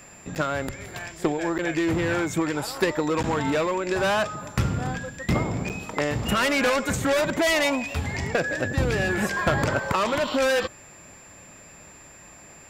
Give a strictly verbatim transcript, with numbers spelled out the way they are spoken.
Time. So what we're going to do here is we're going to stick a little more yellow into that. And Tiny, don't destroy the painting. What I'm going to do is I'm going to put